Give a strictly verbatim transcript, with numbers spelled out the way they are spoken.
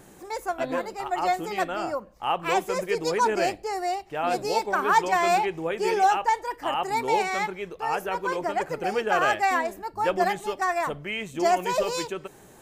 संवैधानिक इमरजेंसी लगती हो, ऐसी स्थिति को देखते हुए यदि ये कहा जाए कि लोकतंत्र खतरे में है, आज आपको लोकतंत्र खतरे में जा रहा है। इसमें कोई गलत नहीं कहा गया। छब्बीस जून उन्नीस सौ पिछहत्तर